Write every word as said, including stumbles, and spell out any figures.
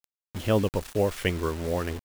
He held up a forefinger of warning.